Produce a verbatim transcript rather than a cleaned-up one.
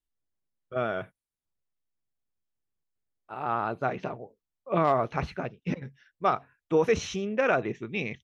はい。ああ、財産を。ああ、確かに。まあ、どうせ死んだらですね、